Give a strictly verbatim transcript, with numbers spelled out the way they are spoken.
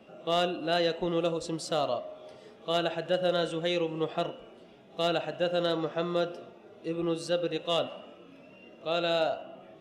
قال لا يكون له سمسارا. قال حدثنا زهير بن حرب قال حدثنا محمد ابن الزبر قال قال